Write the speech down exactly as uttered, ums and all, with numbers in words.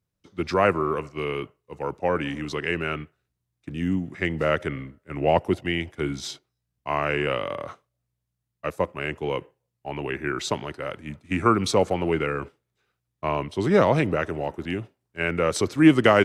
the driver of the of our party, he was like, "Hey man, can you hang back and and walk with me? Because I uh, I fucked my ankle up on the way here," something like that. He he hurt himself on the way there. Um, so I was like, "Yeah, I'll hang back and walk with you." And uh, so three of the guys